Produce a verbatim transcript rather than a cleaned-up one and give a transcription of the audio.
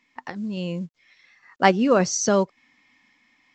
I mean, like, you are so